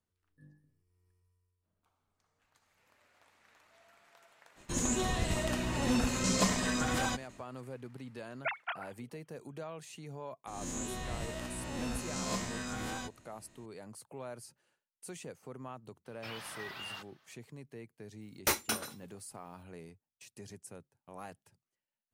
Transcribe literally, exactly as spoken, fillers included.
Dámy a pánové, dobrý den. Vítejte u dalšího a dneska je speciálního podcastu Young Schoolers, což je formát, do kterého si zvu všechny ty, kteří ještě nedosáhli čtyřicet let.